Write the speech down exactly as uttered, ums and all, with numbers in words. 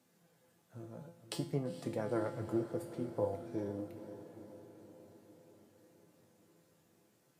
uh, keeping together a group of people who